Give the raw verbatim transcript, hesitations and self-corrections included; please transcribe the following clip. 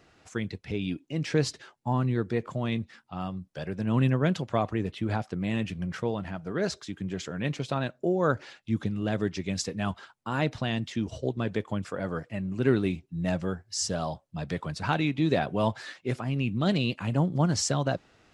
offering to pay you interest on your Bitcoin, um, better than owning a rental property that you have to manage and control and have the risks. You can just earn interest on it, or you can leverage against it. Now, I plan to hold my Bitcoin forever and literally never sell my Bitcoin. So how do you do that? Well, if I need money, I don't want to sell that